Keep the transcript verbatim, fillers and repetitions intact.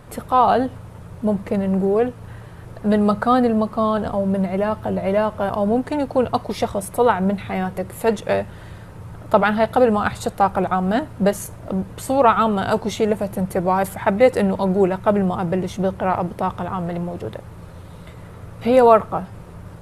انتقال ممكن نقول من مكان لمكان أو من علاقة لعلاقة، أو ممكن يكون أكو شخص طلع من حياتك فجأة. طبعا هاي قبل ما أحكي الطاقة العامة، بس بصورة عامة أكو شيء لفت انتباهي فحبيت إنه أقوله قبل ما أبلش بالقراءة بالطاقة العامة اللي موجودة. هي ورقة